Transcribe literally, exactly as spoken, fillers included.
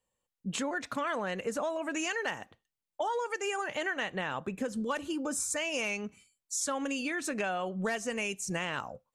George Carlin is all over the internet, all over the internet now, because what he was saying so many years ago resonates now.